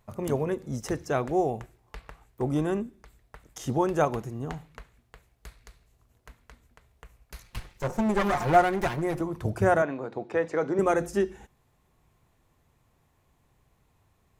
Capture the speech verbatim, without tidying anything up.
그럼 요거는 이체자고 여기는 기본자거든요. 자, 승리점을 알라라는 게 아니에요. 결국 독해하라는 거예요. 독해. 제가 눈이 말했듯이